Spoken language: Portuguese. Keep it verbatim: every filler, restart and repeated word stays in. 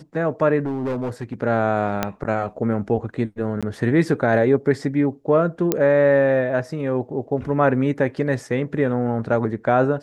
né, eu parei do, do almoço aqui pra, pra comer um pouco aqui no, no meu serviço, cara. Aí eu percebi o quanto é assim, eu, eu compro marmita aqui, né? Sempre, eu não, não trago de casa.